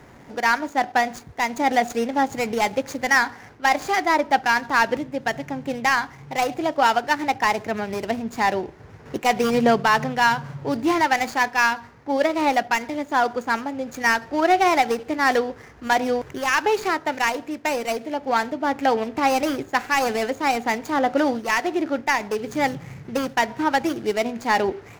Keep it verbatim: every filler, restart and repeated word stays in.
గ్రామ సర్పంచ్ కంచర్ల శ్రీనివాసరెడ్డి అధ్యక్షతన వర్షాధారిత ప్రాంత అభివృద్ధి పథకం కింద రైతులకు అవగాహన కార్యక్రమం నిర్వహించారు. ఇక దీనిలో భాగంగా ఉద్యానవన శాఖ కూరగాయల పంటల సాగుకు సంబంధించిన కూరగాయల విత్తనాలు మరియు యాభై శాతం రాయితీపై రైతులకు అందుబాటులో ఉంటాయని సహాయ వ్యవసాయ సంచాలకులు యాదగిరిగుట్ట డివిజనల్ డి పద్మావతి వివరించారు.